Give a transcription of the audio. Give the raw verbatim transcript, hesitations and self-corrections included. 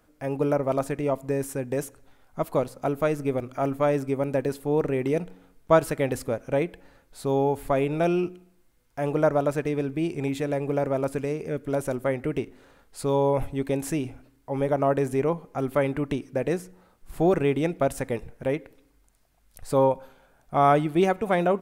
angular velocity of this uh, disk. Of course, alpha is given. Alpha is given, that is four radian per second square, right? So final angular velocity will be initial angular velocity uh, plus alpha into t. So you can see omega naught is zero, alpha into t, that is four radian per second, right? So uh, we have to find out